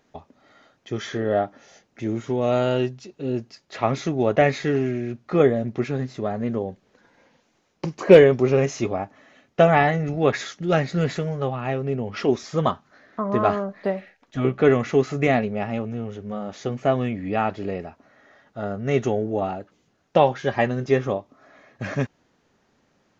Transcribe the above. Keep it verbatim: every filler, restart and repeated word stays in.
就是比如说呃尝试过，但是个人不是很喜欢那种，个人不是很喜欢。当然，如果是乱炖生的话，还有那种寿司嘛，对吧？嗯，对，就是各种寿司店里面还有那种什么生三文鱼啊之类的，呃，那种我倒是还能接受。